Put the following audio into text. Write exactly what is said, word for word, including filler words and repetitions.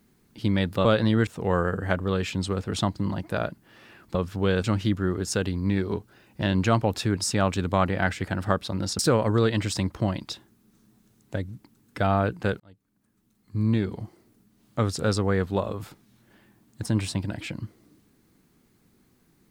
he made love in the original or had relations with or something like that. But with Hebrew, it said he knew. And John Paul the Second, Theology of the Body, actually kind of harps on this. It's still a really interesting point that God that like knew as, as a way of love. It's an interesting connection.